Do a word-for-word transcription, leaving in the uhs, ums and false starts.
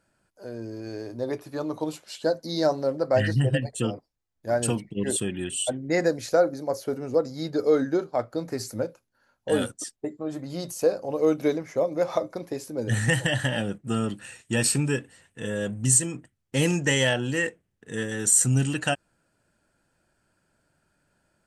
Eee, negatif yanını konuşmuşken iyi yanlarını da bence söylemek Çok lazım. Yani çok doğru çünkü söylüyorsun. hani ne demişler? Bizim atasözümüz var. Yiğidi öldür, hakkını teslim et. O yüzden Evet. teknoloji bir yiğitse onu öldürelim şu an ve hakkını teslim edelim. Evet, doğru. Ya şimdi e, bizim en değerli e, sınırlı